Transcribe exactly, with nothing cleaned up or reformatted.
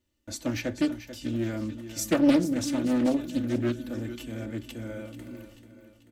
C'est un chapitre qui, euh, qui se termine, mais c'est un autre qui débute avec, avec euh,